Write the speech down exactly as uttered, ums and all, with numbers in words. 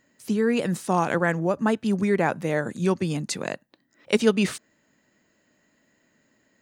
theory and thought around what might be weird out there, you'll be into it. If you'll be